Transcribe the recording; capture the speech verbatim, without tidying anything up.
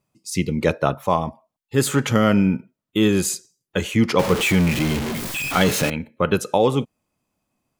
see them get that far. His return is a huge opportunity, I think, but it's also